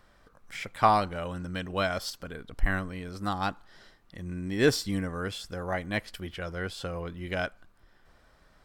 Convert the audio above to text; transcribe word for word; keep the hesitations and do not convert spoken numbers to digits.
Chicago in the Midwest, but it apparently is not. In this universe, they're right next to each other, so you got